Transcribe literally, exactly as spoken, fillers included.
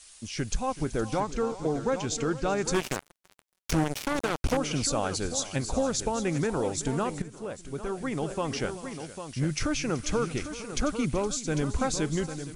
should talk with their doctor or registered dietitian to ensure their portion sizes and corresponding minerals do not conflict with their renal function. Nutrition of turkey. Turkey boasts an impressive nutrition.